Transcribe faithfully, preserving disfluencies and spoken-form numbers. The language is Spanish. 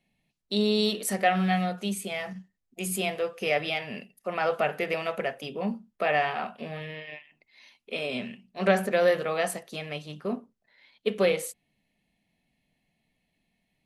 y sacaron una noticia diciendo que habían formado parte de un operativo para un, eh, un rastreo de drogas aquí en México. Y pues